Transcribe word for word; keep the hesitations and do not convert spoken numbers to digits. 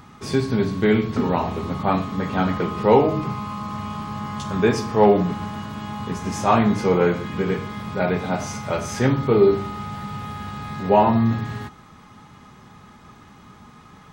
The system is built around a mecha mechanical probe, and this probe is designed so that, that, it, that it has a simple one